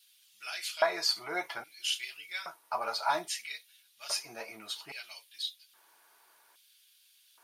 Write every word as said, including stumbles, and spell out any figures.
Bleifreies Löten ist schwieriger, aber das einzige, was in der Industrie erlaubt ist.